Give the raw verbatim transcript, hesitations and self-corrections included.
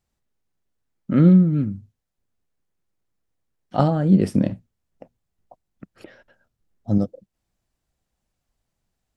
うん。ああ、いいですね。あの、